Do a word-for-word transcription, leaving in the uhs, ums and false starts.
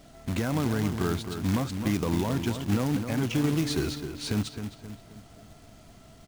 Gamma-ray bursts must be the largest known energy releases since